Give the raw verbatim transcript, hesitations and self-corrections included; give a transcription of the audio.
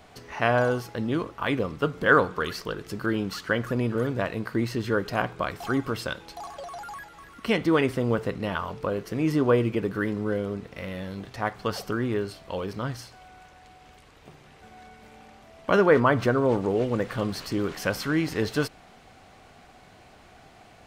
has a new item, the Barrel Bracelet. It's a green strengthening rune that increases your attack by three percent. You can't do anything with it now, but it's an easy way to get a green rune, and attack plus three is always nice. By the way, my general rule when it comes to accessories is just